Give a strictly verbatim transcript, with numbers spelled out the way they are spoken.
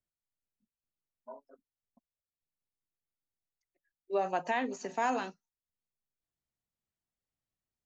Do Avatar, você fala?